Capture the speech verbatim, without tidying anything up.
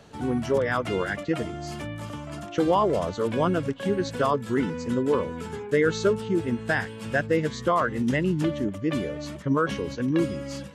who enjoy outdoor activities. Chihuahuas are one of the cutest dog breeds in the world. They are so cute in fact, that they have starred in many YouTube videos, commercials and movies.